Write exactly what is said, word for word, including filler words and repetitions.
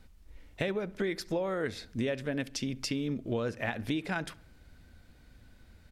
Hey Web three Explorers, the Edge of N F T team was at VeeCon